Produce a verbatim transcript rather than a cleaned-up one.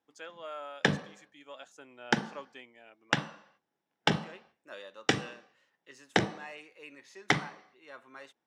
Momenteel uh, is PvP wel echt een uh, groot ding uh, bij mij. Oké, okay. Nou ja, dat uh, is het voor mij enigszins, maar ja, voor mij is